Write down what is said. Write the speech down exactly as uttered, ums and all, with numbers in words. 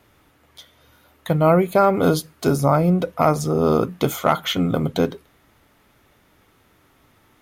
CanariCam is designed as a diffraction-limited